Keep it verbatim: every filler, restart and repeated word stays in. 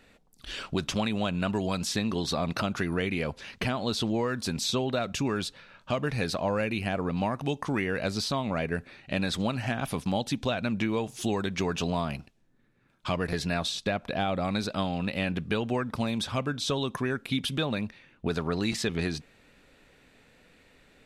With twenty-one number one singles on country radio, countless awards, and sold-out tours, Hubbard has already had a remarkable career as a songwriter and as one half of multi-platinum duo Florida Georgia Line. Hubbard has now stepped out on his own, and Billboard claims Hubbard's solo career keeps building with the release of his